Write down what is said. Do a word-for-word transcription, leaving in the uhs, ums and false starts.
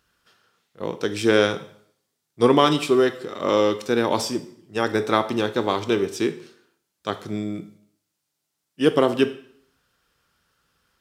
Jo, takže normální člověk, kterého asi nějak netrápí nějaké vážné věci, tak je pravdě